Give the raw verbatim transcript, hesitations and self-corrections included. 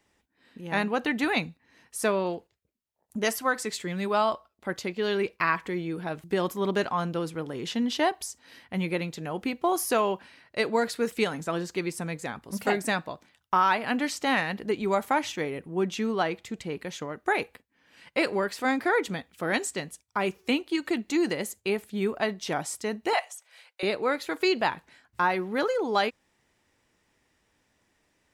yeah. and what they're doing. So this works extremely well, particularly after you have built a little bit on those relationships and you're getting to know people. So it works with feelings. I'll just give you some examples. Okay. For example, I understand that you are frustrated. Would you like to take a short break? It works for encouragement. For instance, I think you could do this if you adjusted this. It works for feedback. I really like